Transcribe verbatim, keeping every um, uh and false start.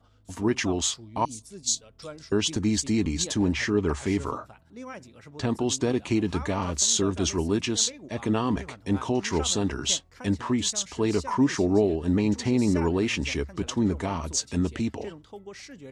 of rituals, offers to these deities to ensure their favor. Temples dedicated to gods served as religious, economic, and cultural centers, and priests played a crucial role in maintaining the relationship between the gods and the people.